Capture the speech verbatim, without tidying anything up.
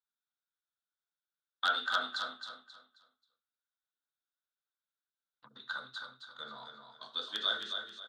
Alicante. Alicante, genau, genau. Ach, das wird eigentlich, eigentlich,